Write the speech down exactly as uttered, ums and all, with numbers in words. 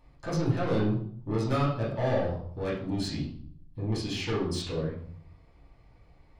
Cousin Helen was not at all like Lucy in Missus Sherwood's story.